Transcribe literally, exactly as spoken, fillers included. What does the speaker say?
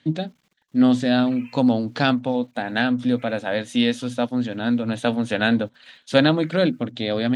no sea un, como un campo tan amplio para saber si eso está funcionando o no está funcionando. Suena muy cruel porque obviamente